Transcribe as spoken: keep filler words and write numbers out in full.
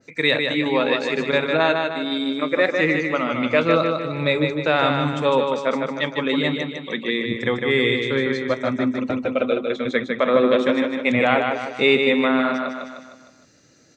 creativo a decir verdad, y no creas que, bueno, en mi caso me gusta mucho pasar más tiempo leyendo, porque creo que eso es bastante importante para la educación, para la educación en general, eh, temas